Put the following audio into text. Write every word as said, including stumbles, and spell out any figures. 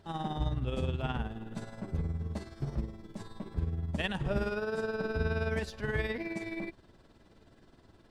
on the line. Then hurry straight